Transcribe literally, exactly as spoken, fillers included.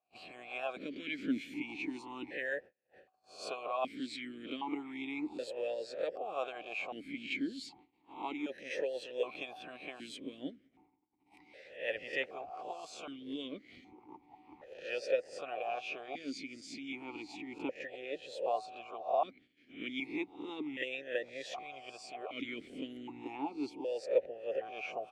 Here you have a couple of different features on here. So it offers you odometer reading as well as a couple of other additional features. Audio controls are located through here as well. And if you take a closer look, just at the center dash area, as you can see, you have an exterior temperature gauge as well as a digital clock. When you hit the main menu screen, you're going to see your audio phone nav as well as a couple of other additional